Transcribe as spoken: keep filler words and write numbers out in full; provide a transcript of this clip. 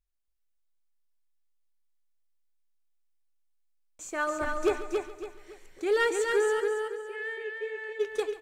İnşallah. Gel, gel, gel aşkım. Gel.